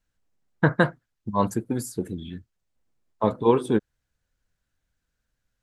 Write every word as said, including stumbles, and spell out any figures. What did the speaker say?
Mantıklı bir strateji. Bak doğru söylüyorsun.